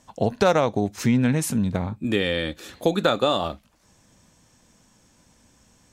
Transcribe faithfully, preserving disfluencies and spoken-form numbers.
없다라고 부인을 했습니다. 네. 거기다가